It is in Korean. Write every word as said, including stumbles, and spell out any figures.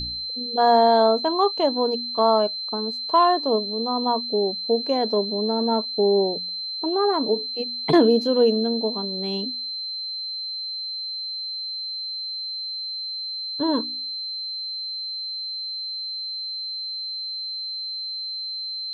근데 생각해보니까 약간 스타일도 무난하고, 보기에도 무난하고, 편안한 옷 입- 위주로 입는 것 같네. 응,